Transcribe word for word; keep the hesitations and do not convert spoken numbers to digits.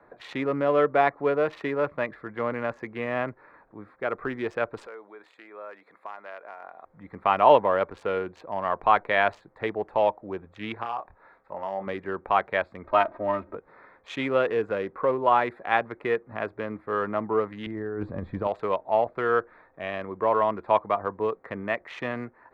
Sheila Miller back with us. Sheila, thanks for joining us again. We've got a previous episode with Sheila. You can find that. Uh, you can find all of our episodes on our podcast, Table Talk with G Hop. It's on all major podcasting platforms. But Sheila is a pro-life advocate, has been for a number of years, and she's also an author. And we brought her on to talk about her book, Connection,